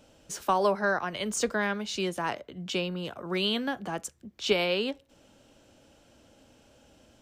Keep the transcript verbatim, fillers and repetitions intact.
Follow her on Instagram. She is at Jamie Reen. That's J